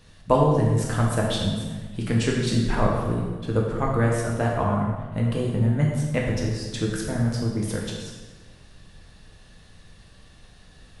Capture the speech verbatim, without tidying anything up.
Bold in his conceptions, he contributed powerfully to the progress of that arm and gave an immense impetus to experimental researches.